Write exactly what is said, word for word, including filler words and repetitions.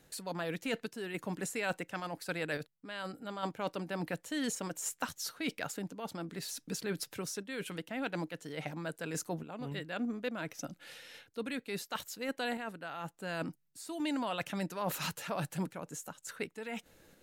Så vad majoritet betyder är komplicerat, det kan man också reda ut. Men när man pratar om demokrati som ett statsskick, alltså inte bara som en beslutsprocedur, som vi kan ju ha demokrati i hemmet eller i skolan mm. i den bemärkelsen, då brukar ju statsvetare hävda att eh, så minimala kan vi inte vara för att ha ett demokratiskt statsskick. Det räcker.